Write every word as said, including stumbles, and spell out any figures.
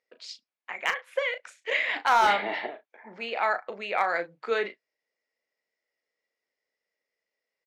which I got six. Um, we are we are a good